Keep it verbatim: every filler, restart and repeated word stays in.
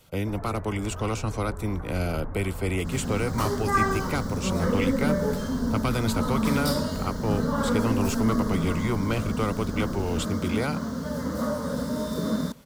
Είναι πάρα πολύ δύσκολο όσον αφορά την ε, περιφερειακή στο ρεύμα από δυτικά προς ανατολικά. Τα πάντα είναι στα κόκκινα από σχεδόν το νοσοκομείο Παπαγεωργίου μέχρι τώρα από ό,τι βλέπω στην Πηλαία.